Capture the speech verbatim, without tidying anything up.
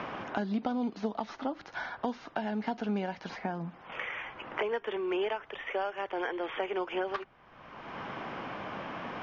uh, Libanon zo afstraft? Of um, gaat er meer achter schuil? Ik denk dat er meer achter schuil gaat en, en dat zeggen ook heel veel